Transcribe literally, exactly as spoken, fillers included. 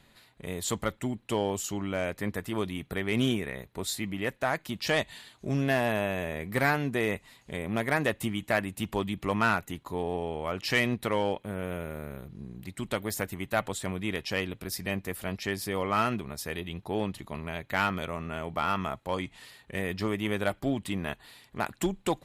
eh, soprattutto sul tentativo di prevenire possibili attacchi. C'è un, eh, grande, eh, una grande attività di tipo diplomatico. Al centro eh, di tutta questa attività, possiamo dire, c'è il presidente francese Hollande, una serie di incontri con Cameron, Obama, poi eh, giovedì vedrà Putin, ma tutto